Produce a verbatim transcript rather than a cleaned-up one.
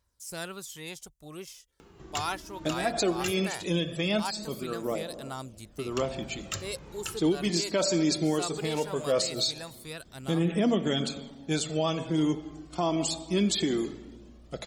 सर्वश्रेष्ठ पुरुष पार्श्व गायक, and that's arranged in advance of their arrival for the refugee. So we'll be discussing these more as the panel progresses. And an immigrant is one who comes into